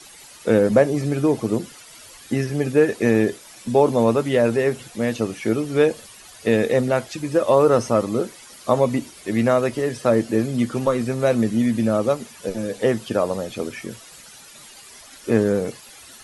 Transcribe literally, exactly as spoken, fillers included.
Ee, ben İzmir'de okudum. İzmir'de e, Bornova'da bir yerde ev tutmaya çalışıyoruz ve e, emlakçı bize ağır hasarlı ama bi- binadaki ev sahiplerinin yıkıma izin vermediği bir binadan e, ev kiralamaya çalışıyor. E,